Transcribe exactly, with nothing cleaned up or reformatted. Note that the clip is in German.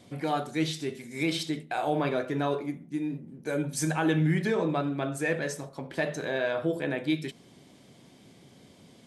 Gott, richtig, richtig. Oh mein Gott, genau. Den- Dann sind alle müde und man, man selber ist noch komplett äh, hochenergetisch.